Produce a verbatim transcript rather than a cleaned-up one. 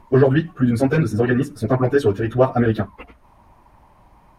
Aujourd'hui, plus d'une centaine de ces organismes sont implantés sur le territoire américain.